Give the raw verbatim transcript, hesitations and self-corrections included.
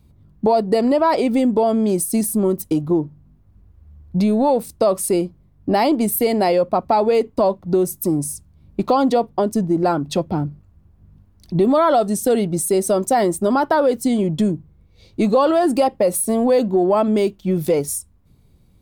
but dem never even born me six months ago. The wolf talk say, na im be say na your papa wey talk those things. He can't jump onto the lamb, chop am. The moral of the story be say sometimes, no matter wetin you do, you go always get person wey go wan make you vex.